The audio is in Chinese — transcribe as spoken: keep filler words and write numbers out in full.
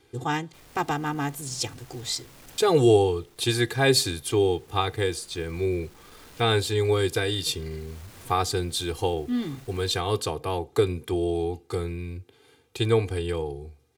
喜欢爸爸妈妈自己讲的故事。像我其实开始做 podcast 节目，当然是因为在疫情发生之后，嗯，我们想要找到更多跟听众朋友